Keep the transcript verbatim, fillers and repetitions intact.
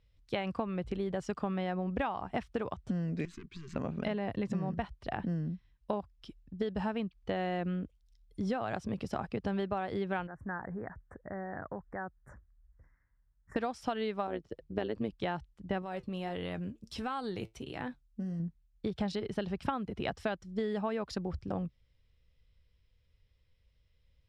jag än kommer till Ida så kommer jag må bra efteråt. Mm, det är precis samma för mig. Eller liksom mm. må bättre. Mm. Och vi behöver inte um, göra så mycket saker, utan vi är bara i varandras närhet. Uh, och att för oss har det ju varit väldigt mycket att det har varit mer um, kvalitet mm. i kanske istället för kvantitet. För att vi har ju också bott långt